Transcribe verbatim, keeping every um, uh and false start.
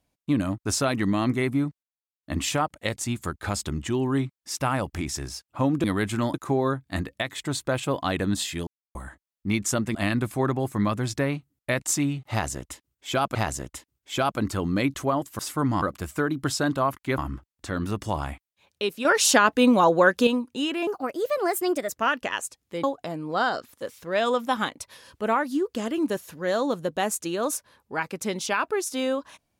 You know, the side your mom gave you. And shop Etsy for custom jewelry, style pieces, home original decor, and extra special items she'll adore. Need something and affordable for Mother's Day? Etsy has it. Shop has it. Shop until May twelfth for mom, up to thirty percent off gift. Terms apply. If you're shopping while working, eating, or even listening to this podcast, then you and love the thrill of the hunt. But are you getting the thrill of the best deals? Rakuten shoppers do.